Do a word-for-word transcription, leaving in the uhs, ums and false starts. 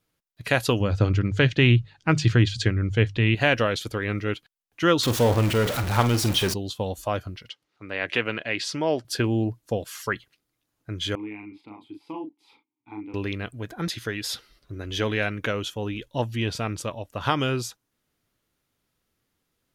A kettle worth one hundred fifty, antifreeze for two hundred fifty, hairdryers for three hundred, drills for four hundred, and hammers and chisels for five hundred. And they are given a small tool for free. And Jolien starts with salt, and Alina with antifreeze. And then Jolien goes for the obvious answer of the hammers.